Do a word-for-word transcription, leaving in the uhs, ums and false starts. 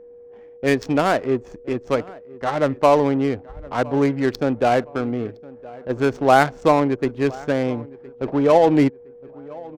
And it's not. It's it's like, God, I'm following you. I believe your son died for me. As this last song that they just sang, like we all need